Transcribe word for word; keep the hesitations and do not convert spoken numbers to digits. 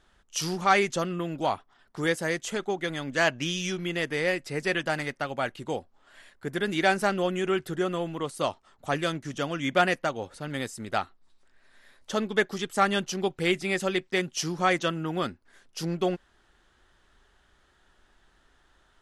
주하이 전 룽과 그 회사의 최고 경영자 리 유민에 대해 제재를 단행했다고 밝히고 그들은 이란산 원유를 들여놓음으로써 관련 규정을 위반했다고 설명했습니다. 천구백구십사 년 중국 베이징에 설립된 주하이 전 룽은 중동